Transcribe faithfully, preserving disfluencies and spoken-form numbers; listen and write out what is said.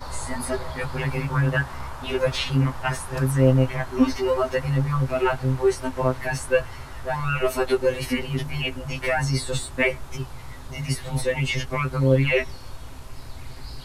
Senza dubbio quella che riguarda il vaccino AstraZeneca. L'ultima volta che ne abbiamo parlato in questo podcast eh, l'ho fatto per riferirvi di casi sospetti di disfunzioni circolatori e